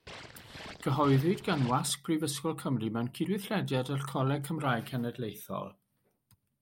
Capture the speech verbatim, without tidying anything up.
Cyhoeddwyd gan Wasg Prifysgol Cymru mewn cydweithrediad â'r Coleg Cymraeg Cenedlaethol.